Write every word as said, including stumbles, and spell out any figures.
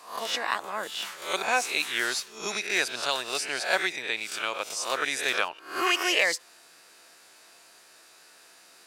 culture at large. For the past eight years, Who Weekly has been telling listeners everything they need to know about the celebrities they don't. Who Weekly airs